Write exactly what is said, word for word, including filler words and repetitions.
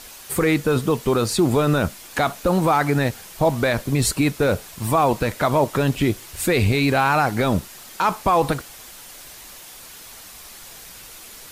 Freitas, doutora Silvana, Capitão Wagner, Roberto Mesquita, Walter Cavalcante, Ferreira Aragão. A pauta